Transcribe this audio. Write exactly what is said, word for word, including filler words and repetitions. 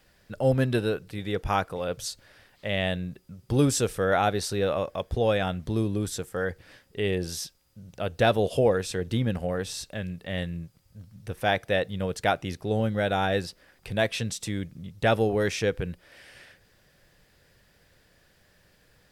an omen to the to the apocalypse. And Blucifer, obviously a, a ploy on Blue Lucifer, is a devil horse or a demon horse, and and the fact that, you know, it's got these glowing red eyes, connections to devil worship, and